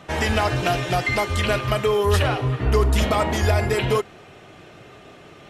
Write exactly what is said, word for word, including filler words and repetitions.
They knock, knock, knock, knocking at my door. Dirty Babylon, they don't.